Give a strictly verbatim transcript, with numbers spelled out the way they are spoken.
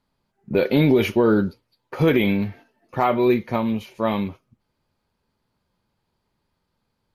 The English word pudding probably comes from